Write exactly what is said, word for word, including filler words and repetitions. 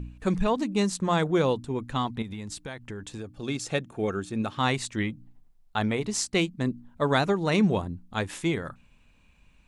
Compelled against my will to accompany the inspector to the police headquarters in the High Street, I made a statement, a rather lame one, I fear.